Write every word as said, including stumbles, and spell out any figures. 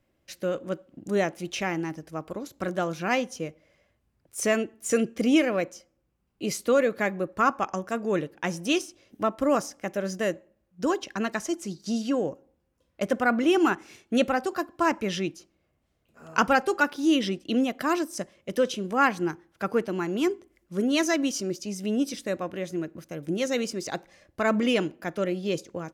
что вот вы, отвечая на этот вопрос, продолжаете цен- центрировать историю как бы папа алкоголик. А здесь вопрос, который задает дочь, она касается ее. Это проблема не про то, как папе жить, а про то, как ей жить. И мне кажется, это очень важно в какой-то момент, вне зависимости, извините, что я по-прежнему это повторяю, вне зависимости от проблем, которые есть у отца,